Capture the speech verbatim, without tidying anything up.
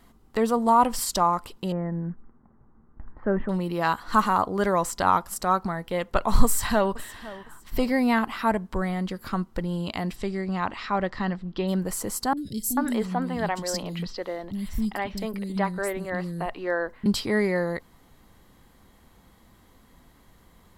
there's a lot of stock in social media, haha, literal stock, stock market, but also figuring out how to brand your company and figuring out how to kind of game the system is, some, is something that I'm really interested in. And I think, and I think decorating your, that your interior